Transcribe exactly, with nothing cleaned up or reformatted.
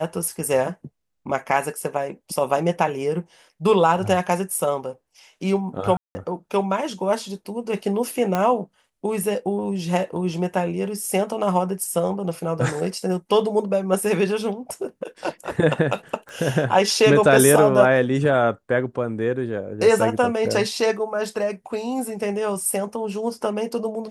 ou se quiser, uma casa que você vai, só vai metalheiro. Do lado tem a casa de samba. E o que eu, Ah, o que eu mais gosto de tudo é que no final os, eh, os, re- os metalheiros sentam na roda de samba no final da noite, entendeu? Todo mundo bebe uma cerveja junto. Aí O chega o pessoal metaleiro da. vai ali, já pega o pandeiro, já, já segue Exatamente, aí tocando. chegam umas drag queens, entendeu? Sentam junto também, todo mundo